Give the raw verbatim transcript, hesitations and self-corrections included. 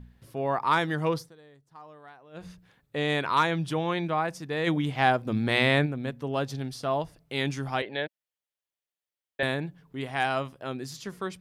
For I am your host today, Tyler Ratliff, and I am joined by today, we have the man, the myth, the legend himself, Andrew Heitinen. And we have, um, is this your first